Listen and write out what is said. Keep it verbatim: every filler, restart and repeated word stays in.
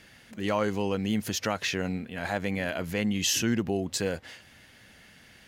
the oval and the infrastructure and, you know, having a, a venue suitable to